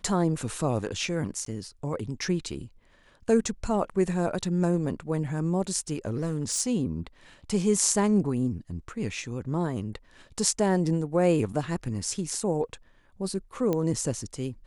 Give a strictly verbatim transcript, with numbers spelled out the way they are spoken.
time for farther assurances or entreaty, though to part with her at a moment when her modesty alone seemed, to his sanguine and preassured mind, to stand in the way of the happiness he sought, was a cruel necessity,